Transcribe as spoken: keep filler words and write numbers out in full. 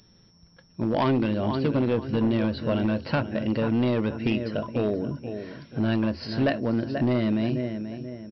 And what I'm going to do, I'm still going to go for the nearest one. I'm going to tap it and go near repeater all, and I'm going to select one that's near me,